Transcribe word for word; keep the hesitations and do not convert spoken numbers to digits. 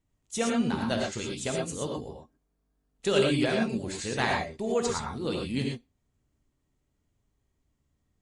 江南的水乡泽国，这里远古时代多产鳄鱼。